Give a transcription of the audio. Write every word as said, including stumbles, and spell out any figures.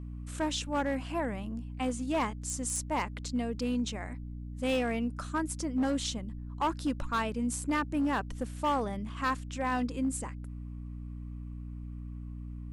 Freshwater herring as yet suspect no danger. They are in constant motion, occupied in snapping up the fallen, half-drowned insects.